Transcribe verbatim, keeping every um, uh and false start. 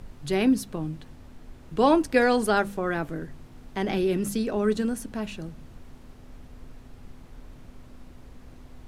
James Bond. Bond Girls Are Forever. An A M C original special.